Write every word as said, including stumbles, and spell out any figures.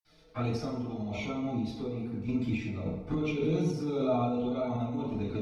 Alexandru Moșanu, istoric din Chișinău. Procedez la alăturarea mai multe decât